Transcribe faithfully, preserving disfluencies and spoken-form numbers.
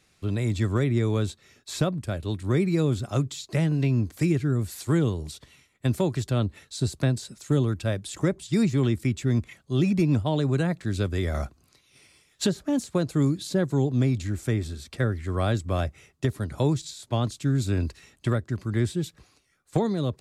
An Age of Radio was subtitled Radio's Outstanding Theater of Thrills and focused on suspense thriller-type scripts, usually featuring leading Hollywood actors of the era. Suspense went through several major phases, characterized by different hosts, sponsors, and director-producers. Formula